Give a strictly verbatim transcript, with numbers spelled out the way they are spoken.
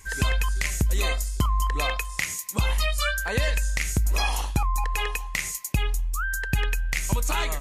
Yes. Yes. I'm a tiger.